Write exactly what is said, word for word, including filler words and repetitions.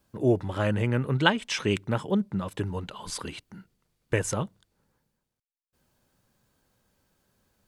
oben reinhängen und leicht schräg nach unten auf den Mund ausrichten. Besser?